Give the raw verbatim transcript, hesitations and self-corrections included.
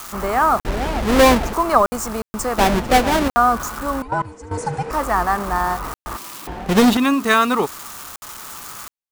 인데요. 네. 국공립 어린이집이 근처에 많이 있다고 하면 국공 어린이집을 선택하지 않았나. 대전시는 대안으로